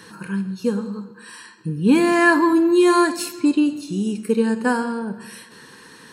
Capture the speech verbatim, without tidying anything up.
Вранья не унять, перейти к ряда,